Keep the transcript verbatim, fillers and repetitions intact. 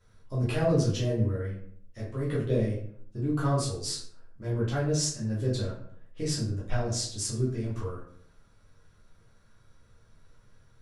On the calends of January, at break of day, the new consuls, Mamertinus and Navita, hastened to the palace to salute the emperor.